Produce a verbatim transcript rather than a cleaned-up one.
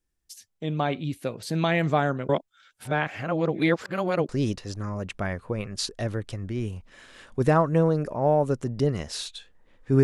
in my ethos, in my environment. Complete as knowledge by acquaintance ever can be, without knowing all that the dentist